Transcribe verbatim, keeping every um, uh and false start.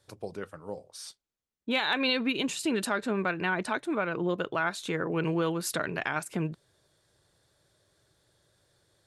multiple different roles. Yeah, I mean, it'd be interesting to talk to him about it now. I talked to him about it a little bit last year when Will was starting to ask him